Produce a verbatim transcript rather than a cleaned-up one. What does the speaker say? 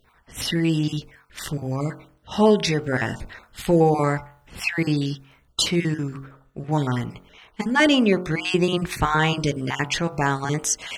three, four. Hold your breath. Four, three, two, one. And letting your breathing find a natural balance